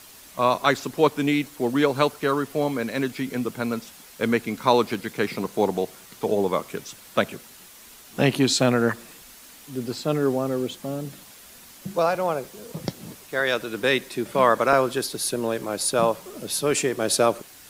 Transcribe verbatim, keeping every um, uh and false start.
Uh, I support the need for real health care reform and energy independence and making college education affordable to all of our kids. Thank you. Thank you, Senator. Did the senator want to respond? Well, I don't want to carry out the debate too far, but I will just assimilate myself, associate myself